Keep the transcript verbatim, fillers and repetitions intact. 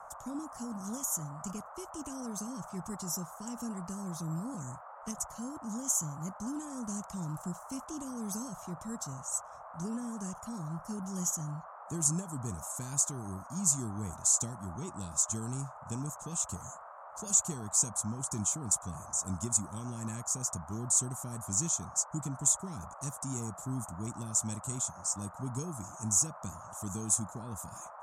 Promo code LISTEN to get fifty dollars off your purchase of five hundred dollars or more. That's code LISTEN at Blue Nile dot com for fifty dollars off your purchase. Blue Nile dot com, code LISTEN. There's never been a faster or easier way to start your weight loss journey than with PlushCare. PlushCare accepts most insurance plans and gives you online access to board-certified physicians who can prescribe F D A-approved weight loss medications like Wegovy and Zepbound for those who qualify.